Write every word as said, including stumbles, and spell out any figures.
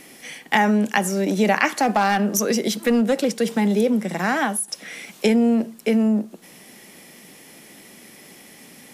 Ähm, also jede Achterbahn. So, ich, ich bin wirklich durch mein Leben gerast in... in